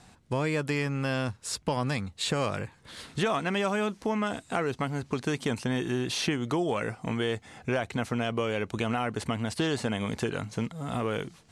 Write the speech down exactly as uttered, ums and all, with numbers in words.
Vad är din eh, spaning? Kör! Ja, nej men jag har ju hållit på med arbetsmarknadspolitik egentligen i tjugo år. Om vi räknar från när jag började på gamla arbetsmarknadsstyrelsen en gång i tiden. Sen har jag